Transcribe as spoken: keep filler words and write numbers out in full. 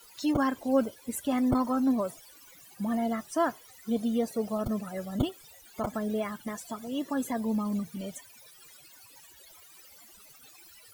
QR code scan नगर्नुहोस्। मलाई लाग्छ यदि यसो गर्नुभयो भने तपाईले आफ्ना सबै पैसा गुमाउनु हुनेछ।